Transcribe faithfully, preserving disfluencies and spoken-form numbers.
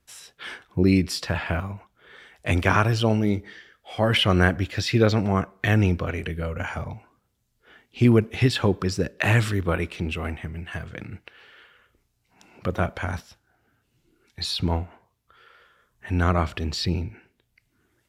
leads to hell. And God is only harsh on that because he doesn't want anybody to go to hell. He would, his hope is that everybody can join him in heaven. But that path is small and not often seen.